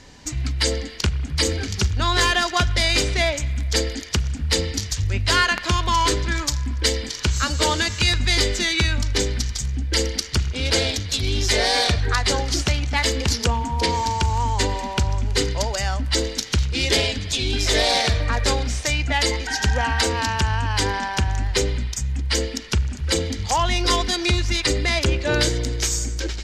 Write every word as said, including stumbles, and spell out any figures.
No matter what they say, we gotta come on through. I'm gonna give it to you. It ain't easy. I don't say that it's wrong. Oh well, it ain't easy. I don't say that it's right. Calling all the music makers